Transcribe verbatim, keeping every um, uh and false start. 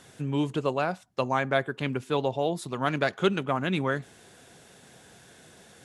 moved to the left. The linebacker came to fill the hole, so the running back couldn't have gone anywhere.